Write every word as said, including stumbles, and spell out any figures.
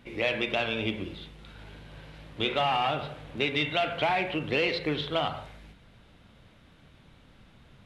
They are becoming hippies. Because they did not try to trace Krishna.